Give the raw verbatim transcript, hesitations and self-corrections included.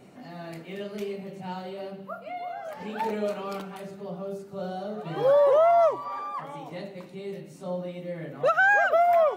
uh, Italy and Italia. He grew in our high school host club. And, as he Death the Kid and Soul Eater and all.